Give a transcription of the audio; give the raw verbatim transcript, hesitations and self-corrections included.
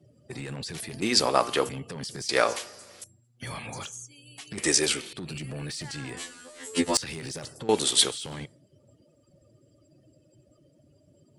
Queria não ser feliz ao lado de alguém tão especial. Meu amor, lhe desejo tudo de bom nesse dia. Que possa realizar todos os seus sonhos.